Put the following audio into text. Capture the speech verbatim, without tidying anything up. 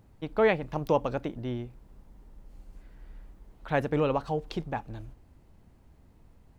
ก็ยังเห็นทำตัวปกติดีใครจะไปรู้เลยว่าเขาคิดแบบนั้น